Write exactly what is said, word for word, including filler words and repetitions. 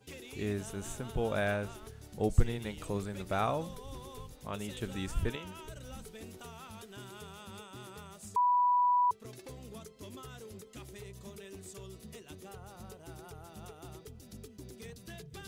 is as simple as opening and closing the valve on each of these fittings.